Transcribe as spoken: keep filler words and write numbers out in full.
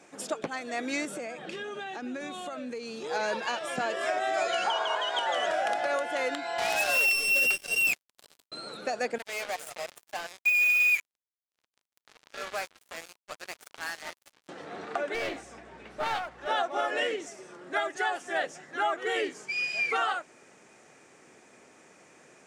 stop playing their music and move from the um, outside building, that they're going to be arrested. So we'll wait to see what the next plan is. Police! Fuck the police! No justice! No peace! Fuck!